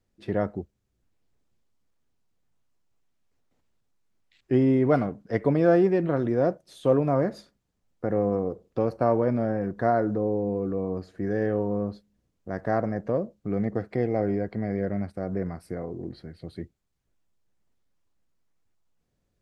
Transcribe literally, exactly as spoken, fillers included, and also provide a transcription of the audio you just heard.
Chiracu. Y bueno, he comido ahí de, en realidad solo una vez, pero todo estaba bueno, el caldo, los fideos, la carne, todo. Lo único es que la bebida que me dieron estaba demasiado dulce, eso sí.